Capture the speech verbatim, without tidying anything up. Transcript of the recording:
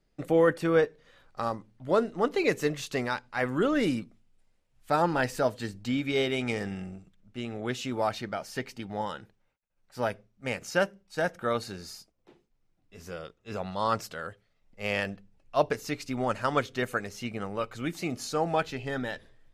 forward to it. Um, one one thing that's interesting, I, I really found myself just deviating and being wishy-washy about sixty-one. It's like, man, Seth Seth Gross is is a is a monster, and up at sixty-one, how much different is he going to look? Because we've seen so much of him at